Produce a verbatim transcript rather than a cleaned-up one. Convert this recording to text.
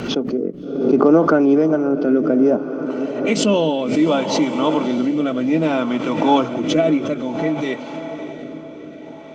Eso que, que conozcan y vengan a nuestra localidad. Eso te iba a decir, ¿no? Porque el domingo en la mañana me tocó escuchar y estar con gente